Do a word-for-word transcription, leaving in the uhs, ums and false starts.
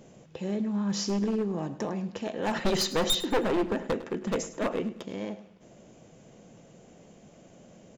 Can lah, silly what, dog and cat lah, you special lah, you go and protect dog and cat.